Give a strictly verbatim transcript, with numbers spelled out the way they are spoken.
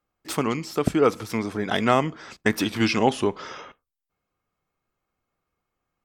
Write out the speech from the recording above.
von uns dafür, also beziehungsweise von den Einnahmen, denkt sich Activision auch so,